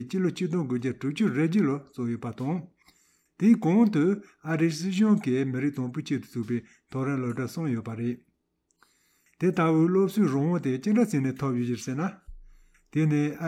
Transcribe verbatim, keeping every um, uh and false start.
chilo chidon goje tuchu regilo soyu paton. Di compte a décision que mériton puchi tsubi toran loda son yo pare. Te tawu lo su ron de jena sene tobi jirsena. Tene